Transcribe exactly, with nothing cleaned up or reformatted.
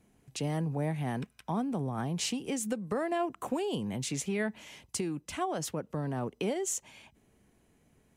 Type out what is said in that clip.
Jan Werhan on the line. She is the burnout queen, and she's here to tell us what burnout is